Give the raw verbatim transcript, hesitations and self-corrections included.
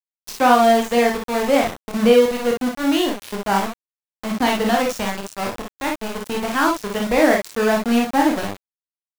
straw is there before this. Mm-hmm. They will be looking for me, she thought, and climbed another sandy slope, expecting to see the houses and barracks directly in front of them.